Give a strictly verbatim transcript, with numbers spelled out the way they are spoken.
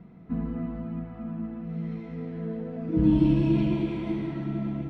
你